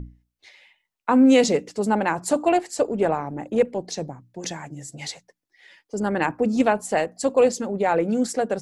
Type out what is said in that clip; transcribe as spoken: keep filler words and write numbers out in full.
A měřit, to znamená, cokoliv, co uděláme, je potřeba pořádně změřit. To znamená podívat se, cokoliv jsme udělali, newsletter